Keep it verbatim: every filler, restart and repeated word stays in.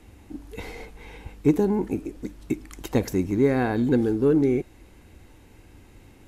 Ήταν... Κοιτάξτε, η κυρία Λίνα Μενδώνη